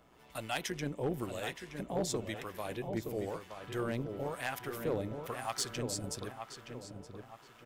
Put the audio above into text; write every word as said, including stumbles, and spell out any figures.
A nitrogen overlay nitrogen can also overlay be provided also before, be provided during, or after filling for oxygen-sensitive.